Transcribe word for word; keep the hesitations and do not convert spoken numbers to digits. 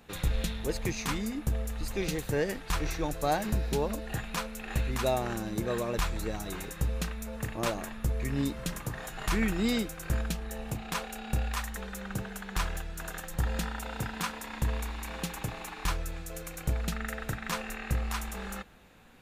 Où est-ce que je suis? Qu'est-ce que j'ai fait? Est-ce que je suis en panne ou quoi? Puis ben, il va voir la fusée arriver. Voilà, puni. Puni.